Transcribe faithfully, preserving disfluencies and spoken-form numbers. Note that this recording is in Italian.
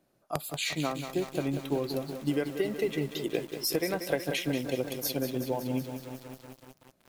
Affascinante, talentuosa, divertente e gentile, Serena attrae facilmente l'attenzione degli uomini.